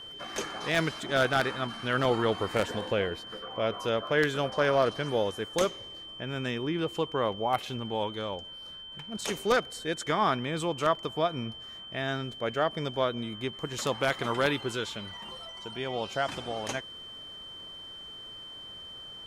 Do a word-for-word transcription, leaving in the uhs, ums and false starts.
amateur, uh, not um, there are no real professional players, but uh, players who don't play a lot of pinball is they flip, and then they leave the flipper up watching the ball go. Once you flipped, it's gone. You may as well drop the button, and by dropping the button, you get put yourself back in a ready position to be able to trap the ball.